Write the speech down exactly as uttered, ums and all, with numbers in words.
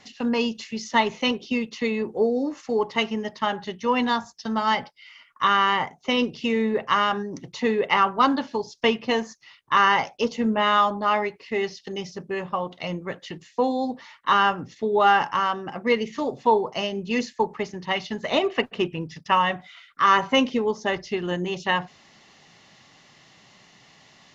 for me to say thank you to all for taking the time to join us tonight. Uh, thank you um, to our wonderful speakers, uh, Etu Mao, Ngaire Kearse, Vanessa Berhold and Richard Fall, um, for um, really thoughtful and useful presentations and for keeping to time. Uh, thank you also to Lynetta